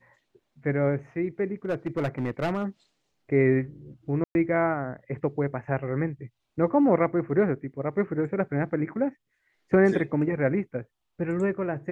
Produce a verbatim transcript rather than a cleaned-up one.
Pero sí películas tipo las que me traman, que uno diga, esto puede pasar realmente. No como Rápido y Furioso, tipo Rápido y Furioso, las primeras películas son entre Sí. comillas realistas, pero luego la